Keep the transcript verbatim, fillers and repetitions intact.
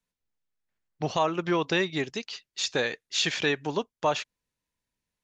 Buharlı bir odaya girdik. İşte şifreyi bulup baş